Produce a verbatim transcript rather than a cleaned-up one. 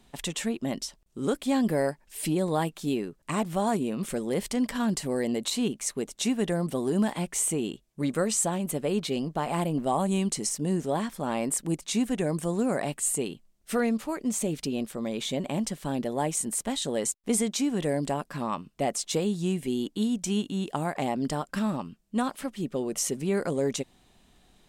after treatment. Look younger, feel like you. Add volume for lift and contour in the cheeks with Juvederm Voluma X C. Reverse signs of aging by adding volume to smooth laugh lines with Juvederm Volure X C. For important safety information and to find a licensed specialist, visit Juvederm dot com. That's J U V E D E R M dot com. Not for people with severe allergic...